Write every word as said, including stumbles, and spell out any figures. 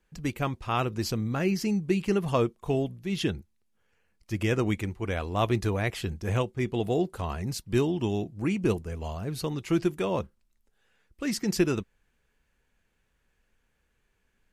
to become part of this amazing beacon of hope called Vision. Together we can put our love into action to help people of all kinds build or rebuild their lives on the truth of God. Please consider the